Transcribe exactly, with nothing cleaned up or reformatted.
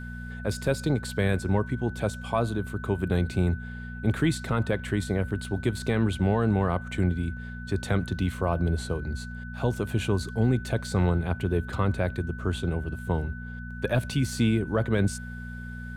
As testing expands and more people test positive for COVID nineteen, increased contact tracing efforts will give scammers more and more opportunity to attempt to defraud Minnesotans. Health officials only text someone after they've contacted the person over the phone. The F T C recommends